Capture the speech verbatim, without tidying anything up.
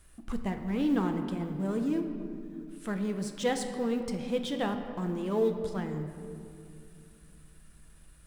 Put that rein on again, will you? For he was just going to hitch it up on the old plan.